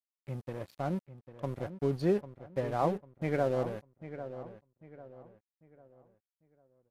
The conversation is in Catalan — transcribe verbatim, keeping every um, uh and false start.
interessant com refugi per aus migradores.